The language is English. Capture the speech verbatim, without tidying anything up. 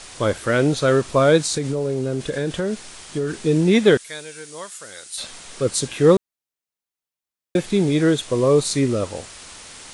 "My friends," I replied, signaling them to enter, "you're in neither Canada nor France, but securely fifty meters below sea level."